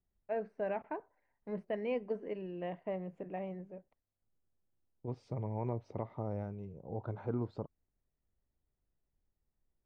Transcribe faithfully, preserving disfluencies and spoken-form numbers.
أه بصراحة مستنية الجزء الخامس اللي هينزل. بص انا هنا بصراحة يعني هو كان حلو بصراحة.